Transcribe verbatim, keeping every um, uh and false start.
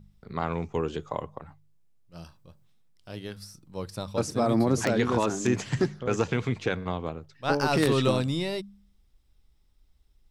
من اون پروژه کار کنم. به به. اگه واکسن خواستید برای ما رو اگه خواستید بذاریم اون کنار براتون. من عضلانی